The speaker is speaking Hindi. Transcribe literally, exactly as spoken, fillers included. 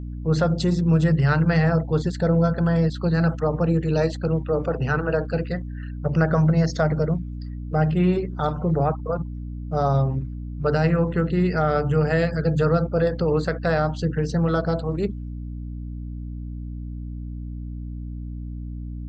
वो सब चीज़ मुझे ध्यान में है, और कोशिश करूंगा कि मैं इसको जो है ना प्रॉपर यूटिलाइज करूँ, प्रॉपर ध्यान में रख करके अपना कंपनी स्टार्ट करूँ। बाकी आपको बहुत बहुत अ, बधाई हो, क्योंकि अ, जो है अगर ज़रूरत पड़े तो हो सकता है आपसे फिर से मुलाकात होगी।